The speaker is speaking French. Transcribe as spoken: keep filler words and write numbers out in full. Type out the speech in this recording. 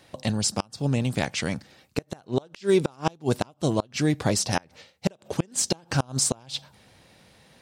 and responsible manufacturing. Get that luxury vibe without the luxury price tag. Hit up quince.com slash